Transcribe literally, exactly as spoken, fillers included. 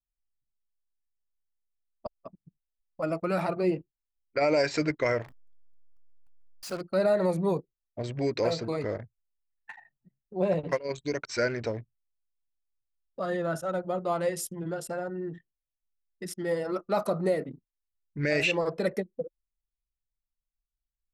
ولا كلية حربية؟ لا لا، استاد القاهرة. استاد القاهرة أنا مظبوط. مظبوط، اه طيب استاد كويس. القاهرة. ماشي. خلاص دورك تسألني طبعا. طيب أسألك برضو على اسم مثلا، اسم لقب نادي. يعني زي ماشي. ما قلت لك كده.